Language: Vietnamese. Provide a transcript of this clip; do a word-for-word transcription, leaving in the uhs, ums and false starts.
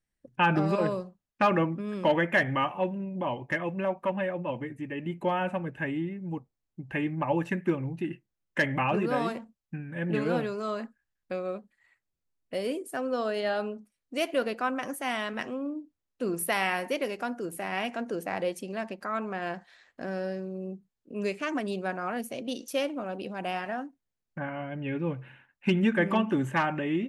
À đúng rồi. Ờ. Sau đó có Ừ. cái cảnh mà ông bảo cái ông lao công hay ông bảo vệ gì đấy đi qua xong rồi thấy một thấy máu ở trên tường đúng không chị? Cảnh báo Đúng gì đấy. rồi, Ừ, em nhớ đúng rồi, rồi. đúng rồi. Ừ. Đấy, xong rồi um, giết được cái con mãng xà, mãng tử xà, giết được cái con tử xà ấy. Con tử xà đấy chính là cái con mà ờ, người khác mà nhìn vào nó là sẽ bị chết hoặc là bị hòa đà đó. À em nhớ rồi. Hình như cái con Ừ. tử xà đấy